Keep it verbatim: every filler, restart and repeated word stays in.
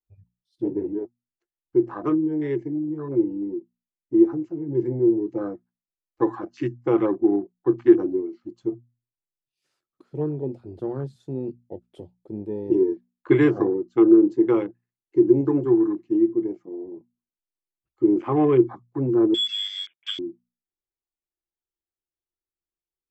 되면 그 다섯 명의 생명이 이 한 사람의 생명보다 더 가치 있다라고 어떻게 단정할 수 있죠? 그런 건 단정할 수는 없죠. 근데 예, 그래서 저는 제가 이렇게 능동적으로 개입을 해서 그 상황을 바꾼다는